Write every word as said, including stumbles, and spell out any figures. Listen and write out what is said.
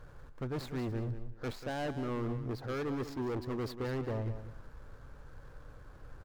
For this reason, her sad moan was heard in the sea until this very day.